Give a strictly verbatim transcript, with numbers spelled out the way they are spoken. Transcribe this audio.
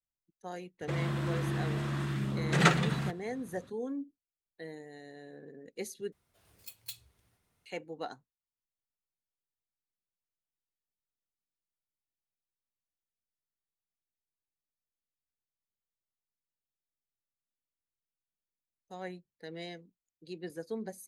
طيب تمام كويس قوي. آه نقول كمان زيتون آه اسود، تحبه بقى؟ طيب تمام. جيب الزيتون بس